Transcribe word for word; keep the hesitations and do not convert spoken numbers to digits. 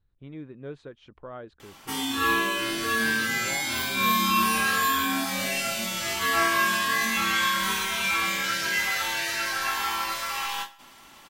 He knew that no such surprise could occur.